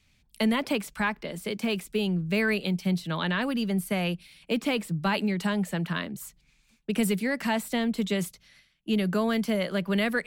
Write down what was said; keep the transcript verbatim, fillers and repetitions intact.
And that takes practice. It takes being very intentional. And I would even say it takes biting your tongue sometimes. Because if you're accustomed to just, you know, go into like whenever